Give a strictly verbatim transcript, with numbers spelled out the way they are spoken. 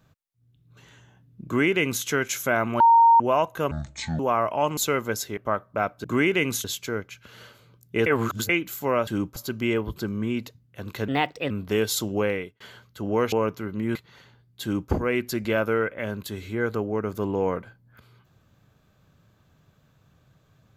Greetings, church family. Welcome to our on service here at Park Baptist. Greetings, church. It's great for us to, to be able to meet and connect in this way, to worship the Lord through music, to pray together, and to hear the word of the Lord.